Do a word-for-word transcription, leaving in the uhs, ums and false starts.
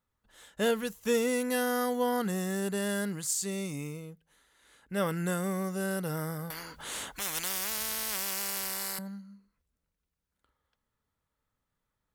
everything I wanted and received. Now I know that I'm moving on.